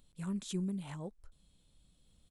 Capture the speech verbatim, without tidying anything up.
You want human help?